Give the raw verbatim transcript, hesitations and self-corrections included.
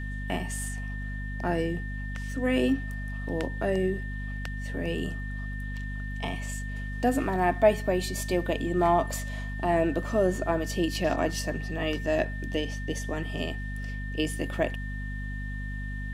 S O three or O three S. Doesn't matter, both ways you still get you the marks. Um, because I'm a teacher, I just happen to know that this, this one here is the correct